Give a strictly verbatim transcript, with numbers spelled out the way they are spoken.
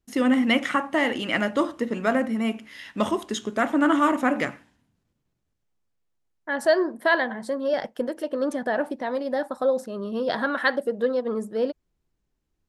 بصي وانا هناك حتى يعني انا تهت في البلد هناك، ما خفتش، كنت عارفه ان انا هعرف ارجع. عشان فعلا عشان هي اكدت لك ان انت هتعرفي تعملي ده، فخلاص يعني هي اهم حد في الدنيا بالنسبه لك.